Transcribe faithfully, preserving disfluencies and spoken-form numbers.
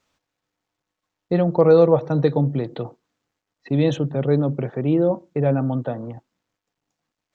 Era un corredor bastante completo, si bien su terreno preferido era la montaña.